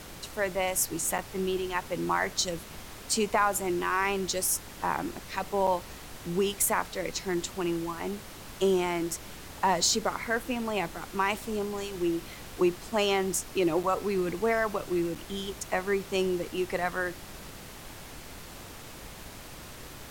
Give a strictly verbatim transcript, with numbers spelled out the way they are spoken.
for this. We set the meeting up in March of two thousand nine, just um, a couple weeks after it turned twenty-one. And uh, she brought her family, I brought my family. We we planned, you know, what we would wear, what we would eat, everything that you could ever